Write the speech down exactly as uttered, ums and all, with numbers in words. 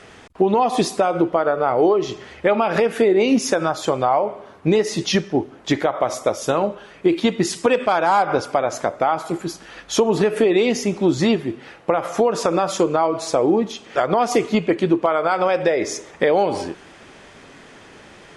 O nosso estado do Paraná hoje é uma referência nacional nesse tipo de capacitação, equipes preparadas para as catástrofes, somos referência inclusive para a Força Nacional de Saúde. A nossa equipe aqui do Paraná não é dez, é onze.